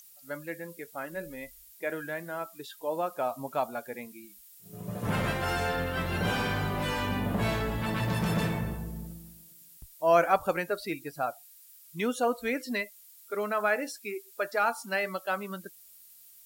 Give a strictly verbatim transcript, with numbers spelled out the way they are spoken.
Wimbledon के final में Carolina Pliskova का मुकाबला करेंगी। और अब खबरें तफसील के साथ। न्यू साउथ वेल्स ने कोरोना वायरस के पचास नए मकामी